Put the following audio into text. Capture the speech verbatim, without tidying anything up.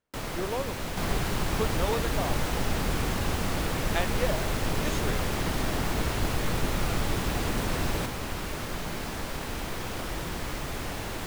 Your loyalty. Put no other God. And yet, Israel.